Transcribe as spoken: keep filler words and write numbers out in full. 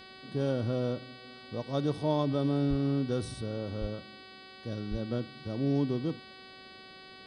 وقد خاب من دساها كذبت ثمود بالطغواها